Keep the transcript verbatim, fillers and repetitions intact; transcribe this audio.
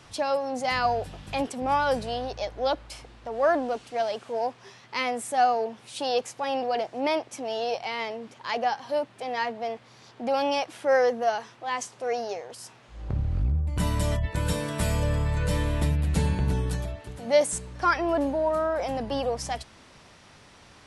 chose out entomology. It looked, the word looked really cool, and so she explained what it meant to me, and I got hooked, and I've been doing it for the last three years. This cottonwood borer in the beetle section.